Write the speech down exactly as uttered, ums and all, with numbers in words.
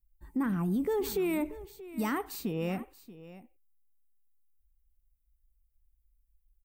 哪一个是牙齿？